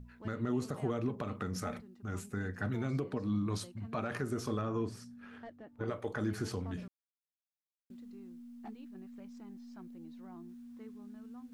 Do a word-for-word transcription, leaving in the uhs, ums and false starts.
Me, me gusta jugarlo para pensar, este, caminando por los parajes desolados del apocalipsis zombie.